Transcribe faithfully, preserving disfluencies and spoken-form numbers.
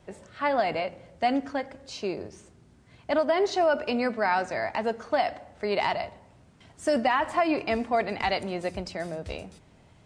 highlight it, then click Choose. It'll then show up in your browser as a clip for you to edit. So that's how you import and edit music into your movie.